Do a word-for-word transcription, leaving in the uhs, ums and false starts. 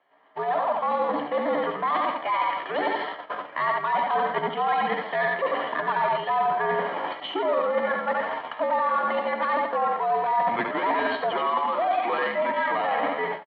Well, folks, this is the back actress, and my husband joined the circus, and I love her. Sure, but well, I mean, I thought, well, that's the greatest job playing the clown.